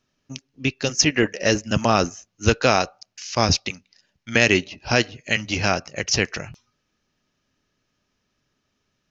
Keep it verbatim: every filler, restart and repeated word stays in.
be considered as namaz, zakat, fasting, marriage, hajj and jihad, et cetera.